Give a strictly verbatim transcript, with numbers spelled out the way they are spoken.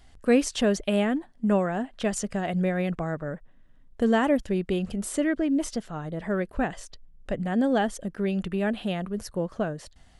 Grace chose Anne, Nora, Jessica, and Marion Barber, the latter three being considerably mystified at her request, but nonetheless agreeing to be on hand when school closed.